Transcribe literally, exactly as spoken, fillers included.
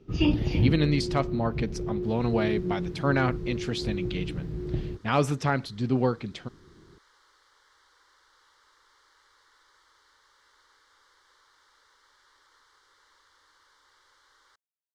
Even in these tough markets, I'm blown away by the turnout, interest, and engagement. Now is the time to do the work and turn.